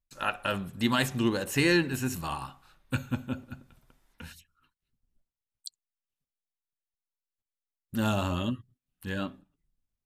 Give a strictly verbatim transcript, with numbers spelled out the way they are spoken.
die meisten darüber erzählen, ist es wahr. Aha, ja.